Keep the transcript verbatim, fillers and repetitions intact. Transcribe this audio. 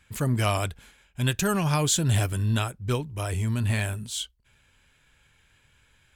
from God, an eternal house in heaven not built by human hands.